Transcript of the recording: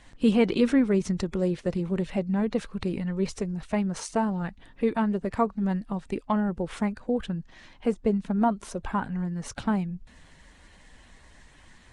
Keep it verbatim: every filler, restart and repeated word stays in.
He had every reason to believe that he would have had no difficulty in arresting the famous Starlight, who, under the cognomen of the Honourable Frank Horton, has been for months a partner in this claim.